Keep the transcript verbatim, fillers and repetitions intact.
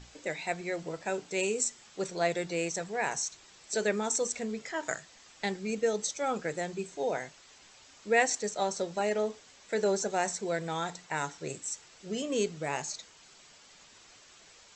their heavier workout days with lighter days of rest, so their muscles can recover and rebuild stronger than before. Rest is also vital for those of us who are not athletes. We need rest